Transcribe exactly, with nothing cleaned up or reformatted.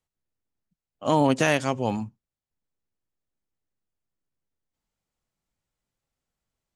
โอ้ใช่ครับผม